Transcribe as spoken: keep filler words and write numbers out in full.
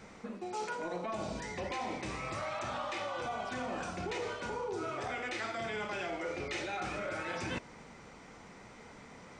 Oro pão, popão.